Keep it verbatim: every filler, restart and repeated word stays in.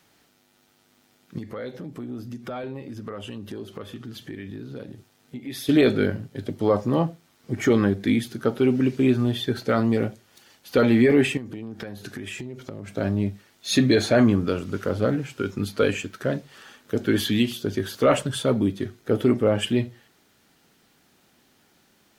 И поэтому появилось детальное изображение тела Спасителя спереди и сзади. И исследуя это полотно, ученые-атеисты, которые были признаны из всех стран мира, стали верующими, приняли таинство крещения, потому что они себе самим даже доказали, что это настоящая ткань, которая свидетельствует о тех страшных событиях, которые прошли